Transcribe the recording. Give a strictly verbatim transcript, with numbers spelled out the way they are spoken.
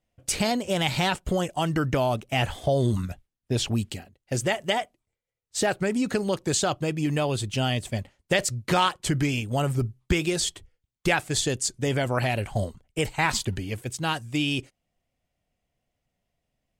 ten and a half point underdog at home this weekend. Has that, that, Seth, maybe you can look this up. Maybe you know as a Giants fan. That's got to be one of the biggest deficits they've ever had at home. It has to be. If it's not the